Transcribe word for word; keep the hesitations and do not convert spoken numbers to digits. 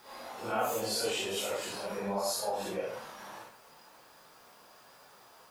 The map and associated structures have been lost altogether.